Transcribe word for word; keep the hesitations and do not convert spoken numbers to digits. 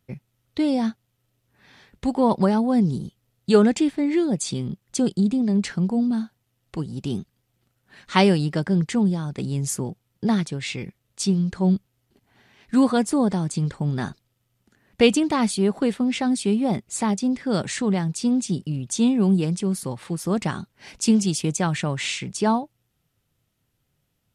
对呀。不过我要问你，有了这份热情，就一定能成功吗？不一定。还有一个更重要的因素，那就是精通。如何做到精通呢？北京大学汇丰商学院萨金特数量经济与金融研究所副所长、经济学教授史娇